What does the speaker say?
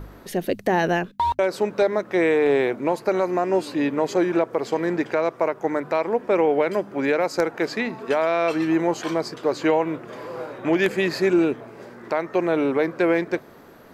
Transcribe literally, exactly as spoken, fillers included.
afectada. Es un tema que no está en las manos y no soy la persona indicada para comentarlo, pero bueno, pudiera ser que sí. Ya vivimos una situación muy difícil tanto en el veinte veinte